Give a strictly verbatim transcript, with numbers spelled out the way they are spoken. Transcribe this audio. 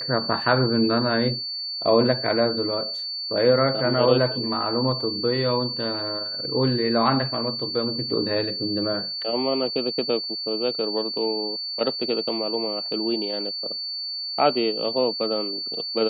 فحابب إن أنا إيه أقول لك عليها دلوقتي. فإيه رأيك طب أنا يا أقول ريت لك والله. معلومة طبية وأنت قول لي لو عندك معلومات طبية ممكن تقولها لي من دماغك. يا عم انا كده كده كنت بذاكر برضو، عرفت كده كام معلومة حلوين يعني، فعادي اهو بدل بدل